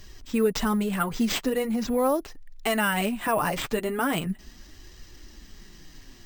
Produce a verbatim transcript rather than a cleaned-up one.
He would tell me how he stood in his world, and I how I stood in mine.